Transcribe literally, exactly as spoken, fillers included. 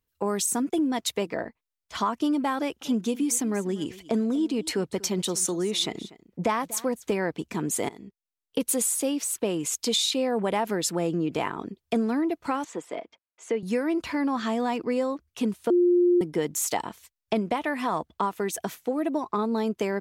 or something much bigger, talking about it can give you some relief and lead you to a potential solution. That's where therapy comes in. It's a safe space to share whatever's weighing you down and learn to process it so your internal highlight reel can focus on the good stuff. And BetterHelp offers affordable online therapy